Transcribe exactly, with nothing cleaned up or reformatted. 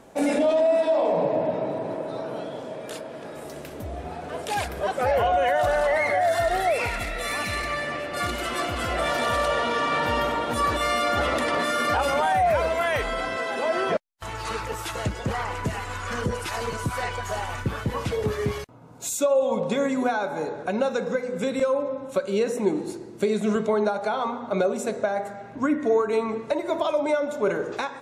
So there you have it, another great video for E S News. For E S News Reporting dot com, I'm Elie Seckbach reporting, and you can follow me on Twitter at